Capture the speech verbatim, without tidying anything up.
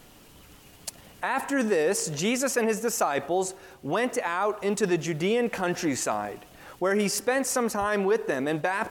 After this, Jesus and his disciples went out into the Judean countryside, where he spent some time with them and baptized